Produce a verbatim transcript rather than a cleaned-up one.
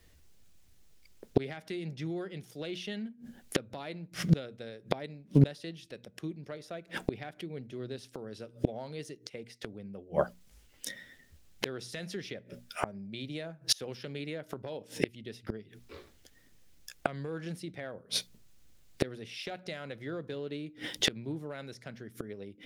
We have to endure inflation, the Biden the, the Biden message that the Putin price hike, we have to endure this for as long as it takes to win the war. There is censorship on media, social media, for both, if you disagreed. Emergency powers. There was a shutdown of your ability to move around this country freely